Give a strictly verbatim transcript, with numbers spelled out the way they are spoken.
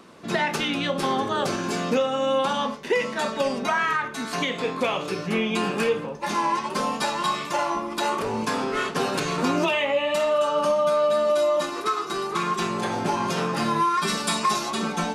Back to your mother, uh, pick up a rock and skip across the Green River.